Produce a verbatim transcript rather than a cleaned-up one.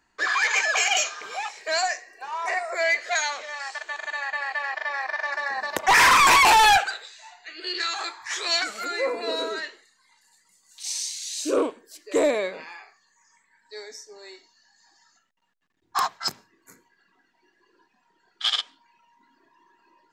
No, of course we won! So scared! Do sleep.